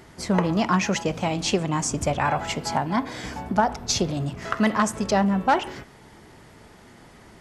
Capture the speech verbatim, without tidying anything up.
Լինի անշուշտ, եթե այն չի վնասի ձեր առողջությանը, վատ չի լինի։ Մն աստիճանաբար